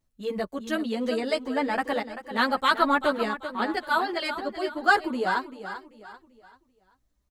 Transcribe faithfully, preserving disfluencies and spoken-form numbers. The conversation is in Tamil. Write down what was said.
இந்த குற்றம் எங்க எல்லைக்குள்ள நடக்கல. நாங்க பாக்க மாட்டோம்யா. அந்த காவல் நிலையத்துக்கு போய் புகார் குடியா.